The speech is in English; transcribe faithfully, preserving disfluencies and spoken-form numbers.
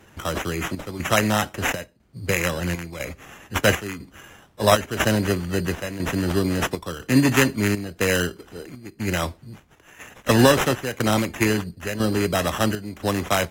incarceration. So we try not to set bail in any way, especially a large percentage of the defendants in Missoula Municipal Court are indigent, meaning that they're, you know, of low socioeconomic tiers, generally about one hundred twenty-five